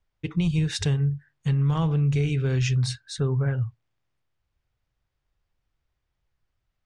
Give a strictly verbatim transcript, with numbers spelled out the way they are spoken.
Whitney Houston and Marvin Gaye versions so well.